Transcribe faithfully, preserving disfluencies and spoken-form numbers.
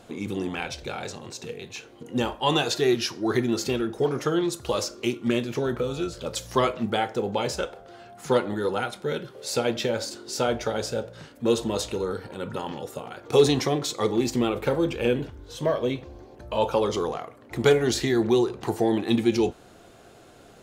evenly matched guys on stage. Now on that stage, we're hitting the standard quarter turns plus eight mandatory poses. That's front and back double bicep, front and rear lat spread, side chest, side tricep, most muscular, and abdominal thigh. Posing trunks are the least amount of coverage, and smartly, all colors are allowed. Competitors here will perform an individual